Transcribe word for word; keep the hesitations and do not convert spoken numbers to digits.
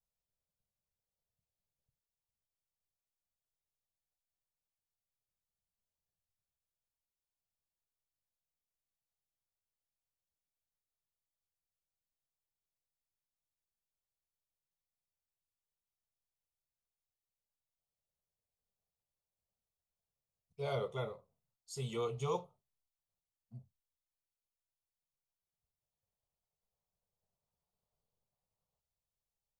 Claro, claro. Sí, yo, yo,